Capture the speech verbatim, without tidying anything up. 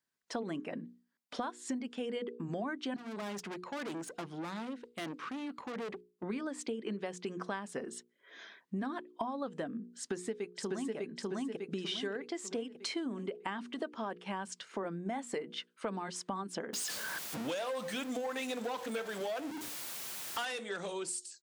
to Lincoln, plus syndicated more generalized recordings of live and pre-recorded real estate investing classes, not all of them specific to specific Lincoln. To specific Lincoln. Be to sure Lincoln. to stay tuned after the podcast for a message from our sponsors. Well, good morning and welcome, everyone. I am your host,